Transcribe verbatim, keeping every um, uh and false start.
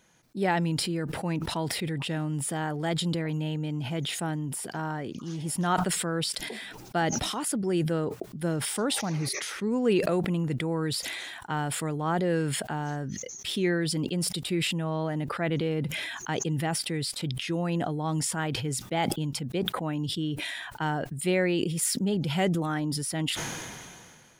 Yeah, I mean, to your point, Paul Tudor Jones, uh, legendary name in hedge funds. Uh, he's not the first, but possibly the the first one who's truly opening the doors uh, for a lot of uh, peers and institutional and accredited uh, investors to join alongside his bet into Bitcoin. He uh, very he's made headlines essentially